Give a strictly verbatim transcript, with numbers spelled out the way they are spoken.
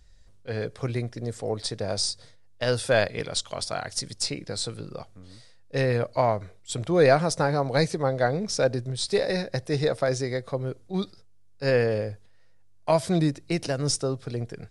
øh, på LinkedIn i forhold til deres adfærd eller skråstreg aktivitet og så videre. Mm. Øh, og som du og jeg har snakket om rigtig mange gange, så er det et mysterie, at det her faktisk ikke er kommet ud øh, offentligt et eller andet sted på LinkedIn.